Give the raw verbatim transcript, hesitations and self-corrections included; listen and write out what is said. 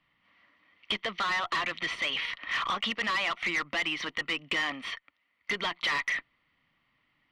Get the vial out of the safe. I'll keep an eye out for your buddies with the big guns. Good luck, Jack.